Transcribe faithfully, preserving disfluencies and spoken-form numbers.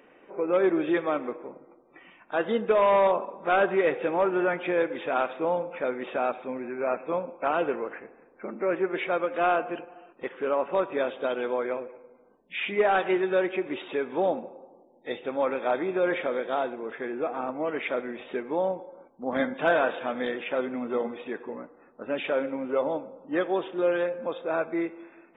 خدای روزی من بکن. از این دعا بعضی احتمال دادن که بیست و هفتم شب بیست و هفتم روز بیست و هفتم قدر باشه، چون راجع به شب قدر اختلافاتی هست در روایات. شیعه عقیده داره که بیست و سوم احتمال قوی داره شب قدر باشه، لذا اعمال شب بیست و سوم مهمتر از همه شب نوزدهم و بیست و یکم. مثلا شب نوزدهم یه غسل داره مستحبی،